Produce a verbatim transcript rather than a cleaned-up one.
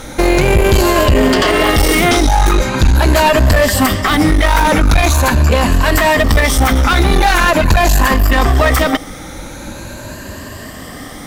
Under the pressure, under the pressure, yeah, under the pressure, under the pressure,